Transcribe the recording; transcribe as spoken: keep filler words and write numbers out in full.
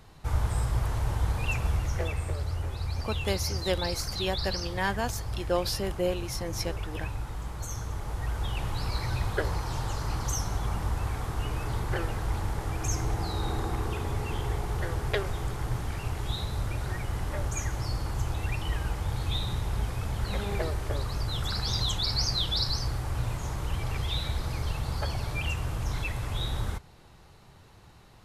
cinco tesis de maestría terminadas y doce de licenciatura.